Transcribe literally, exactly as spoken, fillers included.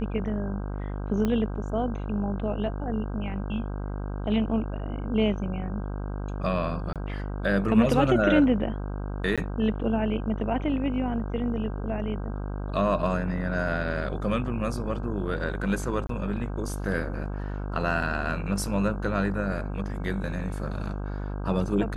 بُصّي كده في ظِل الاقتصاد في الموضوع لأ، ال يعني إيه، خلّينا نقول آآ لازم يعني. آه، آآ طَب ما بالمناسبة تبعت لي أنا الtrend ده، إيه؟ اللي بتقول عليه، ما تبعت لي الفيديو عن الtrend اللي بتقول عليه ده. آه، آه، يعني أنا وكمان بالمناسبة برضه كان لسه برضه مقابلني post على نفس الموضوع اللي باتكلم عليه ده مضحك جدًا يعني، فهابعته طَب لِك